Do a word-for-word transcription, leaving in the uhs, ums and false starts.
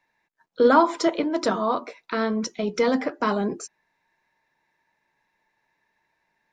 Laughter in the dark and a delicate balance.